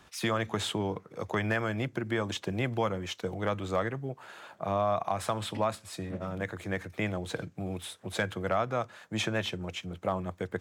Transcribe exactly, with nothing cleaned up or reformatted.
svi oni koji, su, koji nemaju ni prebivalište, ni boravište u gradu Zagrebu, a, a samo su vlasnici nekakvih nekretnina u, u, u centru grada, više neće moći imati pravo na P P